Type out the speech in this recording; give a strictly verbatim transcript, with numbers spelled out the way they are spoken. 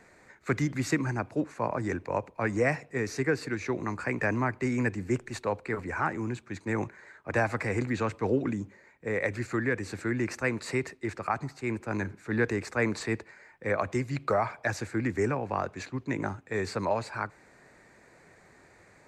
fordi vi simpelthen har brug for at hjælpe op. Og ja, øh, sikkerhedssituationen omkring Danmark, det er en af de vigtigste opgaver, vi har i Udenrigspolitisk Nævn, og derfor kan jeg heldigvis også berolige, øh, at vi følger det selvfølgelig ekstremt tæt. Efterretningstjenesterne følger det ekstremt tæt, øh, og det vi gør, er selvfølgelig velovervejede beslutninger, øh, som også har